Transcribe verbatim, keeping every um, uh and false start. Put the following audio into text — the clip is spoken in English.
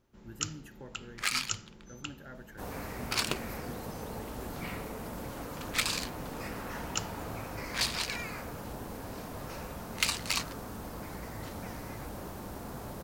Within each corporation, government arbitrators.